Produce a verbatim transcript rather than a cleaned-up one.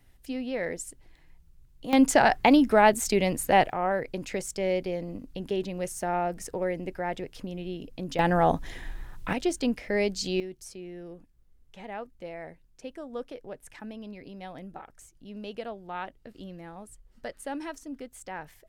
few years. And to any grad students that are interested in engaging with S O Gs or in the graduate community in general, I just encourage you to get out there. Take a look at what's coming in your email inbox. You may get a lot of emails, but some have some good stuff.